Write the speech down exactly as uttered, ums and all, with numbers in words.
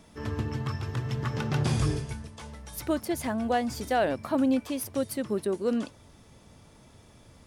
스포츠 장관 시절 커뮤니티 스포츠 보조금